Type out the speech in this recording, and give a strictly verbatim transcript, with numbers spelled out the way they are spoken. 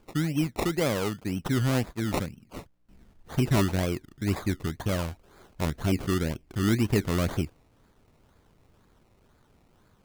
two weeks ago due to health reasons. Sometimes I wish you could tell our country that to really take a lesson